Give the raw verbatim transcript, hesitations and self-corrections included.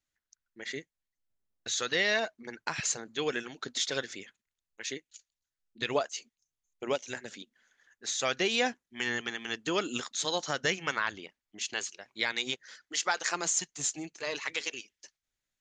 ماشي. السعوديه من احسن الدول اللي ممكن تشتغل فيها. ماشي. دلوقتي، في الوقت اللي احنا فيه، السعوديه من من من الدول اللي اقتصاداتها دايما عاليه مش نازله. يعني ايه؟ مش بعد خمس ست سنين تلاقي الحاجه غليت.